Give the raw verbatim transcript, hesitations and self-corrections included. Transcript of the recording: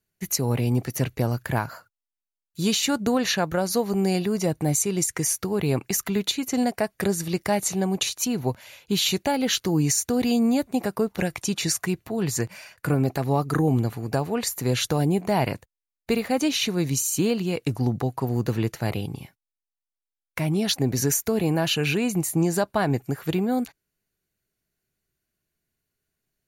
теория не потерпела крах. Еще дольше образованные люди относились к историям исключительно как к развлекательному чтиву и считали, что у истории нет никакой практической пользы, кроме того огромного удовольствия, что они дарят, переходящего веселья и глубокого удовлетворения. Конечно, без истории наша жизнь с незапамятных времен